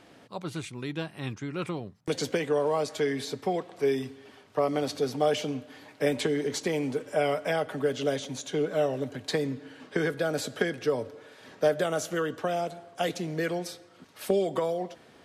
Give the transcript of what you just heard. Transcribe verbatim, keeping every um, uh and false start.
Opposition Leader Andrew Little. Mister Speaker, I rise to support the Prime Minister's motion and to extend our, our congratulations to our Olympic team, who have done a superb job. They've done us very proud. eighteen medals, four gold,